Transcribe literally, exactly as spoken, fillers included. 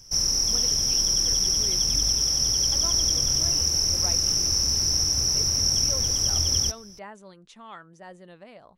When it attains a certain degree of beauty, has almost reclaimed the right to be. It conceals itself in its own dazzling charms as in a veil.